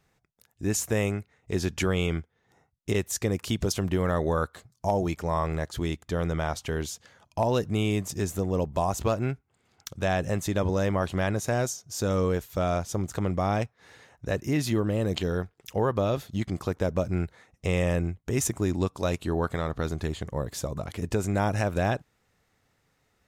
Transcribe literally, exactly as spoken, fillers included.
This thing is a dream. It's going to keep us from doing our work all week long next week during the Masters. All it needs is the little boss button that N C double A March Madness has. So if uh, someone's coming by that is your manager or above, you can click that button and basically look like you're working on a presentation or Excel doc. It does not have that.